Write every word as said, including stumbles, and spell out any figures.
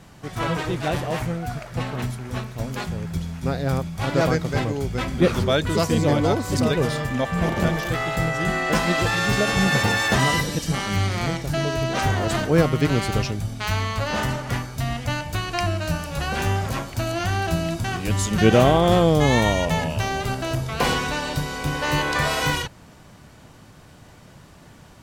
Wir können dir gleich aufhören, Popcorn zu kauen, das wäre gut. Na, er hat ja, wenn, wenn du, wenn ja, du, sobald du zehn Uhr los, ist direkt noch keine schreckliche Musik. Das bleibt im Hintergrund. Dann mache ich jetzt mal an. Dann muss ich das erstmal raus. Oh ja, bewegen uns wieder schön. Jetzt sind wir da.